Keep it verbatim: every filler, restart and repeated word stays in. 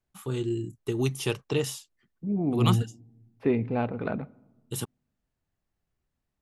fue el The Witcher tres. ¿Lo Uh, conoces? sí, claro, claro. Ese